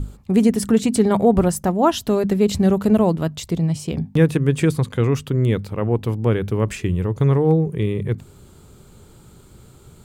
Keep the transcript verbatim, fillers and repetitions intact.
видит исключительно образ того, что это вечный рок-н-ролл двадцать четыре на семь? Я тебе честно скажу, что нет. Работа в баре — это вообще не рок-н-ролл, и это